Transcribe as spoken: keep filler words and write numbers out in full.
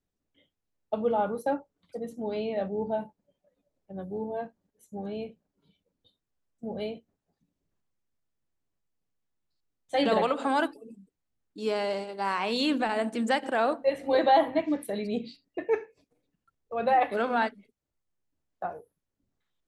ابو العروسه كان اسمه ايه؟ ابوها كان ابوها اسمه ايه؟ اسمه ايه؟ لو سايبرك. غلب حمارك. يا لعيبة، ده انت مذاكرة اهو. اسمه ايه بقى هناك؟ ما تسالينيش. هو ده اخر. برافو عليك. طيب